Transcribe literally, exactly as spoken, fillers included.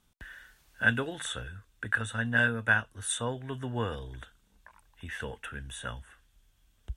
And also because I know about the soul of the world, he thought to himself.